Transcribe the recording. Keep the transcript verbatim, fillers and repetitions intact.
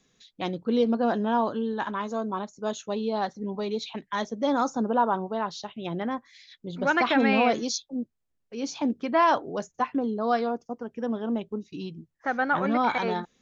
يعني كل ما اجي ان انا اقول لا انا عايزه اقعد مع نفسي بقى شويه، اسيب الموبايل يشحن. انا صدقني انا اصلا بلعب على الموبايل على الشحن، يعني انا مش وانا بستحمل ان هو كمان. يشحن يشحن كده، واستحمل اللي هو يقعد فتره كده من غير ما يكون في ايدي. طب انا يعني اقول لك هو حاجه، انا.